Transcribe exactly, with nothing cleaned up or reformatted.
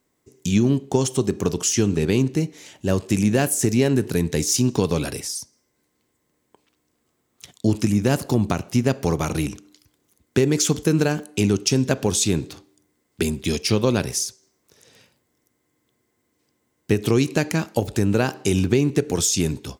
y un costo de producción de veinte, la utilidad serían de treinta y cinco dólares. Utilidad compartida por barril. Pemex obtendrá el ochenta por ciento, veintiocho dólares. Petroítaca obtendrá el veinte por ciento,